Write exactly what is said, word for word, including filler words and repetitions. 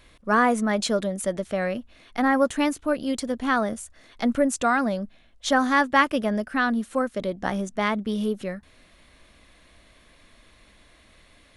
"Rise, my children," said the fairy, "and I will transport you to the palace, and Prince Darling shall have back again the crown he forfeited by his bad behavior."